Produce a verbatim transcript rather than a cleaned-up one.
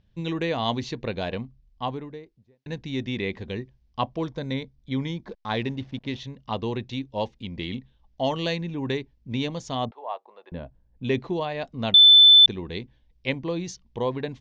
നിങ്ങളുടെ ആവശ്യപ്രകാരം അവരുടെ ജനനത്തീയതി രേഖകൾ അപ്പോൾ തന്നെ യുണീക്ക് ഐഡന്റിഫിക്കേഷൻ അതോറിറ്റി ഓഫ് ഇന്ത്യയിൽ ഓൺലൈനിലൂടെ നിയമസാധുവാക്കുന്നതിന് ലഘുവായ നടപടിക്രമത്തിലൂടെ എംപ്ലോയീസ് പ്രൊവിഡന്റ്